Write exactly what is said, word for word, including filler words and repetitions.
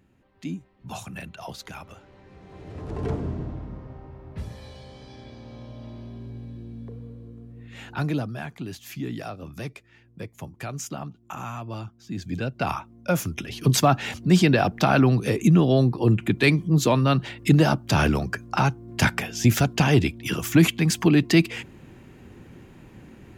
Die Wochenendausgabe. Angela Merkel ist vier Jahre weg, weg vom Kanzleramt, aber sie ist wieder da, öffentlich. Und zwar nicht in der Abteilung Erinnerung und Gedenken, sondern in der Abteilung Attacke. Sie verteidigt ihre Flüchtlingspolitik.